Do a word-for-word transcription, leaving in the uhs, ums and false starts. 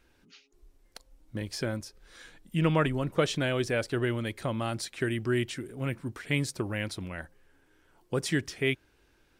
Makes sense. You know, Marty, one question I always ask everybody when they come on security breach, when it pertains to ransomware, what's your take